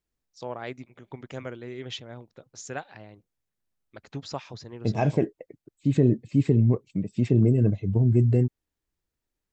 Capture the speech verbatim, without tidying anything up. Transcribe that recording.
صور عادي، ممكن يكون بكاميرا اللي هي ايه ماشيه معاهم بتاع، بس لا يعني مكتوب صح وسيناريو انت صح عارف و... ال... في فيلم في فيلم في فيلمين انا بحبهم جدا،